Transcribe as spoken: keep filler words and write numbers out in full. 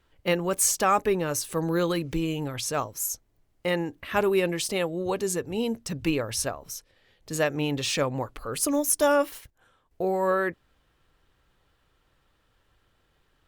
and what's stopping us from really being ourselves. And how do we understand, well, what does it mean to be ourselves? Does that mean to show more personal stuff? Or